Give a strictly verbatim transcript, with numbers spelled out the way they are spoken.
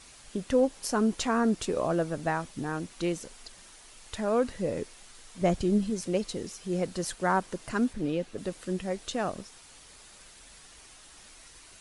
He talked some time to Olive about Mount Desert, told her that in his letters he had described the company at the different hotels.